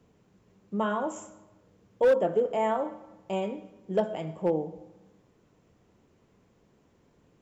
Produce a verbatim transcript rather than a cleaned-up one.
Miles O W L and Love and Co